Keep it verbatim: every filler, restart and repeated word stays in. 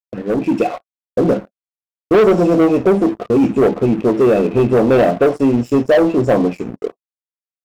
人去讲等等，所有的这些东西都是可以做，可以做这样，也可以做那样，都是一些招数上的选择。